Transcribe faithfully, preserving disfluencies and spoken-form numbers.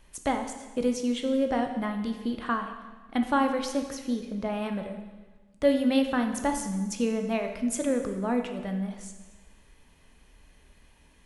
Its best, it is usually about ninety feet high and five or six feet in diameter, though you may find specimens here and there considerably larger than this.